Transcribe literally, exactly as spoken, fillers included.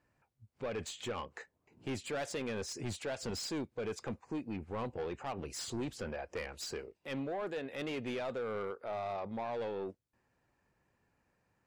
but it's junk. He's dressing in a, he's dressed in a suit, but it's completely rumpled. He probably sleeps in that damn suit. And more than any of the other uh, Marlowe